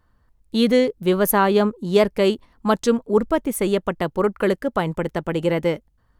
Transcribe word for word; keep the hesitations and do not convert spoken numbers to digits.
இது விவசாயம், இயற்கை மற்றும் உற்பத்தி செய்யப்பட்ட பொருட்களுக்கு பயன்படுத்தப்படுகிறது.